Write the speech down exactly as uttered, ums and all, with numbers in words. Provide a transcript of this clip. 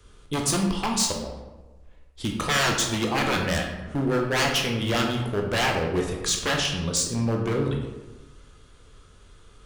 It's impossible, he called to the other men who were watching the unequal battle with expressionless immobility.